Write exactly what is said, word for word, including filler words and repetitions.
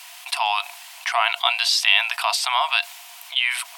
to try and understand the customer, but you've